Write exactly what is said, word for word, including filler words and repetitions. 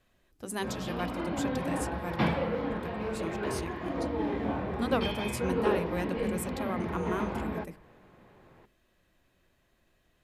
To znaczy, że warto to przeczytać i warto po taką książkę sięgnąć. No dobra, to lecimy dalej, bo ja dopiero zaczęłam, a mam trochę tych